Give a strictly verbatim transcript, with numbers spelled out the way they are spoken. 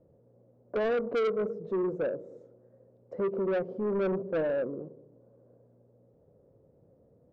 God gave us Jesus, taking a human form.